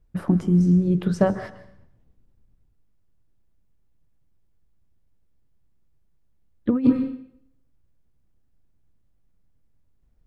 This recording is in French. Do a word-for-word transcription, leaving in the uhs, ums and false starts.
fantasy et tout ça. Oui,